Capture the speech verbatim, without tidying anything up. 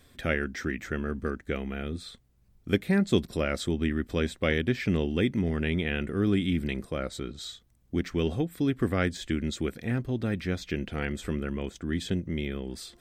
retired tree trimmer Bert Gomez. The canceled class will be replaced by additional late morning and early evening classes, which will hopefully provide students with ample digestion times from their most recent meals.